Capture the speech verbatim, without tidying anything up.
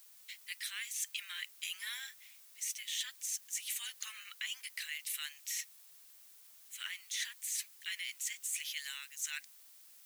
der Kreis immer enger, bis der Schatz sich vollkommen eingekeilt fand. Für einen Schatz eine entsetzliche Lage, sagt